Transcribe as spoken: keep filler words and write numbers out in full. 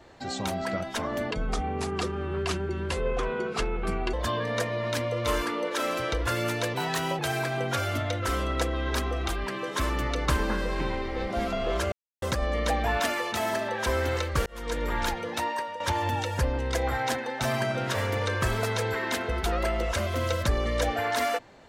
songs dot com.